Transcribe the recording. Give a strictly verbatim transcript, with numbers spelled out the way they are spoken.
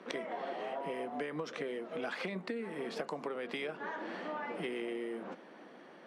Que, eh, vemos que la gente está comprometida. Eh,